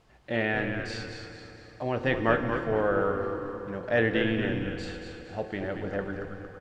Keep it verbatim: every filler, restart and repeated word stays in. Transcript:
And I want to thank Martin for, you know, editing and helping out with everything.